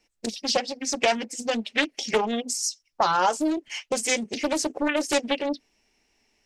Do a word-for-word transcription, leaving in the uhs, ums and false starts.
Ich beschäftige mich so gern mit diesen Entwicklungsphasen, dass die, ich finde es so cool, dass die Entwicklungsphasen